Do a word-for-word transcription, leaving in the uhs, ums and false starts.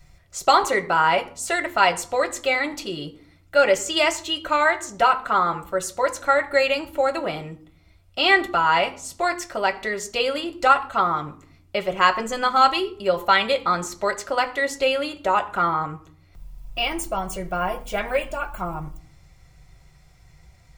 Sponsored by Certified Sports Guarantee. Go to c s g cards dot com for sports card grading for the win. And by sports collectors daily dot com. If it happens in the hobby, you'll find it on sports collectors daily dot com. And sponsored by gem rate dot com.